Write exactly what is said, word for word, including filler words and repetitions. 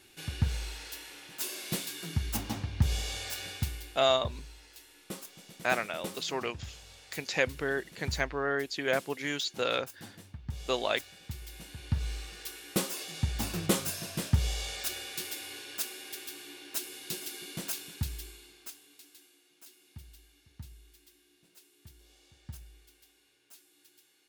Um, I don't know, the sort of contemporary contemporary to apple juice, the the like